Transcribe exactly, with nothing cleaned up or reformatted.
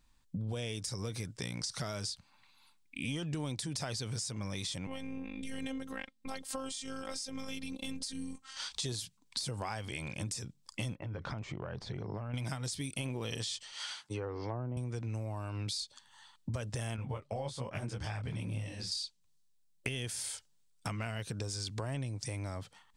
way to look at things, because you're doing two types of assimilation. When you're an immigrant, like first you're assimilating into just surviving into in, in the country, right? So you're learning how to speak English, you're learning the norms. But then what also ends up happening is if America does this branding thing of